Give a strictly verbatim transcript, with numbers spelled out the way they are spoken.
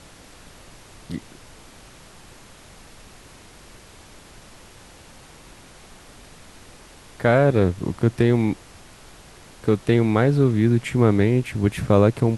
Cara, o que eu tenho, o que eu tenho mais ouvido ultimamente, vou te falar que é um